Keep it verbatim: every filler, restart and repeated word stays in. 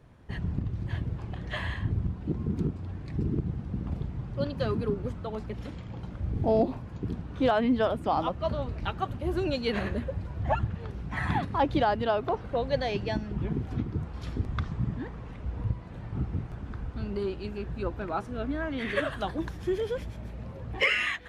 그러니까 여기로 오고 싶다고 했겠지? 어, 길 아닌 줄 알았어. 안 왔다. 아까도 아까도 계속 얘기했는데. 아, 길 아니라고? 거기다 얘기하는 줄. 응? 근데 이게 귀 옆에 마스크가 휘날리는데 예쁘다고?